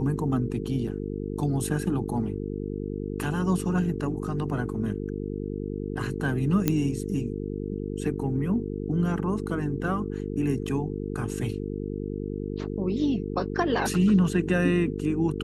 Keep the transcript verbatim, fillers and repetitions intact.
comen con mantequilla. Como sea, se lo comen. Cada dos horas está buscando para comer. Hasta vino y, y se comió un arroz calentado y le echó café. Uy, guácala. Sí, no sé qué, qué gusto